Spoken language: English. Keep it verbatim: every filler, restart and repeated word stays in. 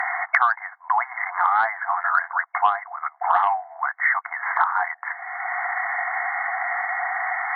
He turned his blazing eyes on her and replied with a growl that shook his sides.